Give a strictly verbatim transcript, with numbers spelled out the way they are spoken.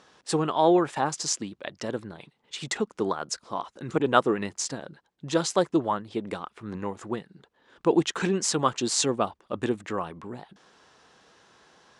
So when all were fast asleep at dead of night, she took the lad's cloth and put another in its stead, just like the one he had got from the north wind, but which couldn't so much as serve up a bit of dry bread.